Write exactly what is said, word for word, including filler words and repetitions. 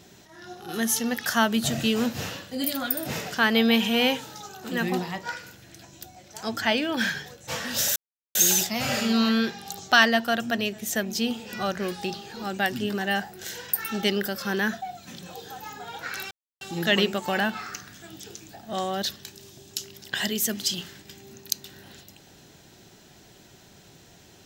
वैसे मैं खा भी चुकी हूँ। खाने में है और खाई हूँ पालक और पनीर की सब्जी और रोटी, और बाकी हमारा दिन का खाना कढ़ी पकौड़ा और हरी सब्जी।